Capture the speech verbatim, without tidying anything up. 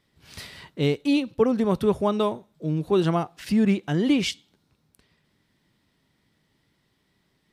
Eh, y por último estuve jugando un juego que se llama Fury Unleashed.